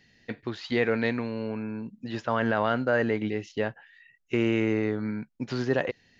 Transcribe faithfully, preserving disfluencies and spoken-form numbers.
me pusieron en un, yo estaba en la banda de la iglesia, em, entonces era